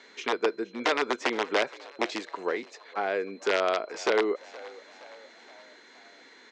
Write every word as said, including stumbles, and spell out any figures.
That the, none of the team have left, which is great, and uh, so